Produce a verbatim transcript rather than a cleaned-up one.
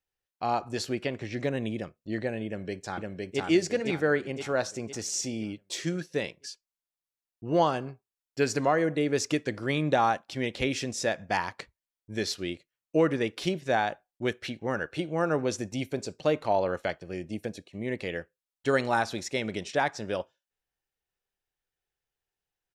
uh, this weekend because you're going to need them. You're going to need them big time. Them big time. It is going to be very interesting to see two things. One, does Demario Davis get the green dot communication set back this week, or do they keep that with Pete Werner? Pete Werner was the defensive play caller, effectively, the defensive communicator during last week's game against Jacksonville.